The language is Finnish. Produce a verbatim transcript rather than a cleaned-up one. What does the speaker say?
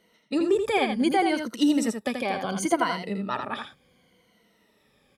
Niin miten? Miten jotkut ihmiset tekee ton? Sitä mä en ymmärrä.